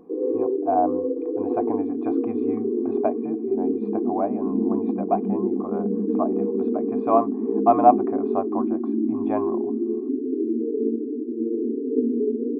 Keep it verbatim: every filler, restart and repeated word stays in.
Yep. Um, and the second is it just gives you perspective. You know, you step away, and when you step back in, you've got a slightly different perspective. So I'm I'm an advocate of side projects in general.